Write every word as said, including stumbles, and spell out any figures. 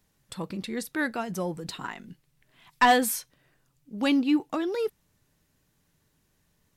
talking to your spirit guides all the time. As when you only